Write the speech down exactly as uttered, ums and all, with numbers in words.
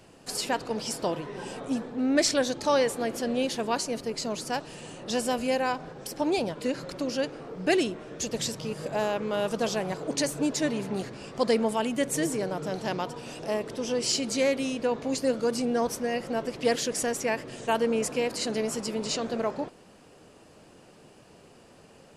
świadkom historii. I myślę, że to jest najcenniejsze właśnie w tej książce, że zawiera wspomnienia tych, którzy byli przy tych wszystkich um, wydarzeniach, uczestniczyli w nich, podejmowali decyzje na ten temat, e, którzy siedzieli do późnych godzin nocnych na tych pierwszych sesjach Rady Miejskiej w tysiąc dziewięćset dziewięćdziesiątym roku.